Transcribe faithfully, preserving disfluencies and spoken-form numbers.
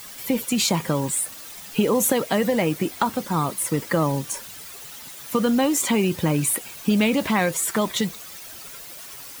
fifty shekels. He also overlaid the upper parts with gold. For the most holy place, he made a pair of sculptured